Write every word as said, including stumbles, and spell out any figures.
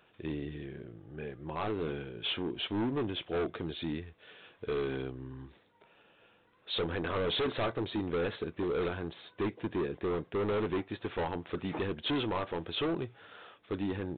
i, med meget svulmende sprog, kan man sige. Øh, som han har jo selv sagt om sin vers, at det var, eller hans digte der, det var, det var noget af det vigtigste for ham, fordi det havde betydet så meget for ham personligt, fordi han